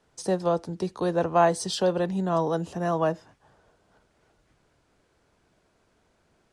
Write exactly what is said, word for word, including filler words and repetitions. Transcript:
Steddfod yn digwydd ar faes y Sioe Frenhinol yn Llanelwedd.